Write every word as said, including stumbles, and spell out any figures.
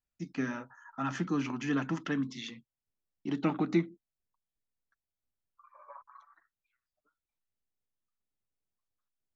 euh, en Afrique aujourd'hui, je la trouve très mitigée. Et de ton côté?